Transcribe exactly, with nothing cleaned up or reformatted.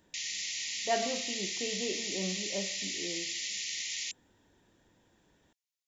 W P, K J E and D S T A.